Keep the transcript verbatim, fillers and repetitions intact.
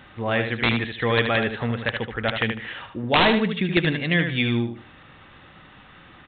lives are being destroyed by this homosexual production. Why would you give an interview